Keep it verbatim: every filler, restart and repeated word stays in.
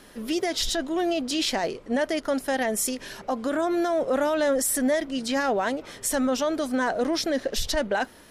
Widać szczególnie dzisiaj na tej konferencji ogromną rolę synergii działań samorządów na różnych szczeblach.